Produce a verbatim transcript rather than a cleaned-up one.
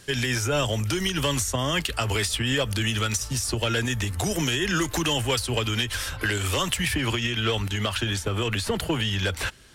Les arts en deux mille vingt-cinq, à Bressuire. deux mille vingt-six sera l'année des gourmets. Le coup d'envoi sera donné le vingt-huit février lors du marché des saveurs du centre-ville.